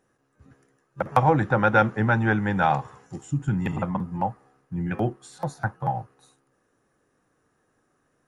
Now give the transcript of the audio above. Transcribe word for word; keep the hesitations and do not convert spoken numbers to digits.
La parole est à Madame Emmanuelle Ménard, pour soutenir l'amendement numéro cent cinquante.